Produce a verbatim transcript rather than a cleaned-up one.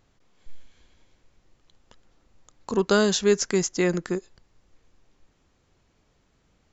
крутая шведская стенка